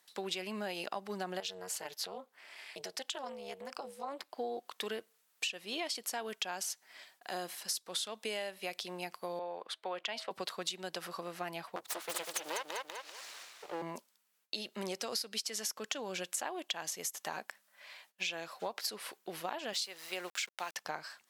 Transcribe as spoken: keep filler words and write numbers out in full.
współdzielimy i obu nam leży na sercu. I dotyczy on jednego wątku, który przewija się cały czas w sposobie, w jakim jako społeczeństwo podchodzimy do wychowywania chłopców i dziewczyn. I mnie to osobiście zaskoczyło, że cały czas jest tak, że chłopców uważa się w wielu przypadkach